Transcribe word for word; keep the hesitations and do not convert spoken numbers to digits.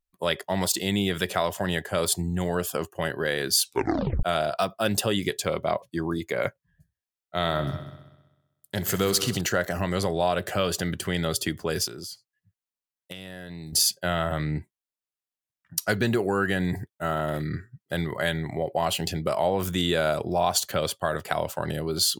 like almost any of the California coast north of Point Reyes, uh, up until you get to about Eureka. Um, and for those keeping track at home, there's a lot of coast in between those two places. And um, I've been to Oregon um, and and Washington, but all of the uh, Lost Coast part of California was